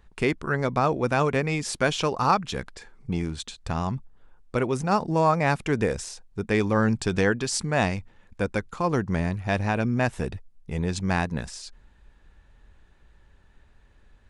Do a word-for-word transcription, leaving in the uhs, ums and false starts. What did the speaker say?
capering about without any special object," mused Tom. But it was not long after this that they learned to their dismay that the colored man had had a method in his madness.